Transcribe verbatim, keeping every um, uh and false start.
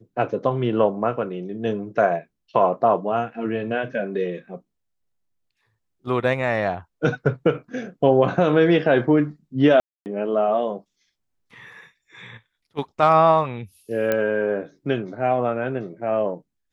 อาจจะต้องมีลมมากกว่านี้นิดนึงแต่ขอตอบว่า Ariana Grande ครับ รู้ได้ไงอ่ะ เพราะว่าไม่มีใครพูดเยอะอย่างนั้นแล้วถูกต้องเออหนึ่งเท่าแล้วนะหนึ่งเท่า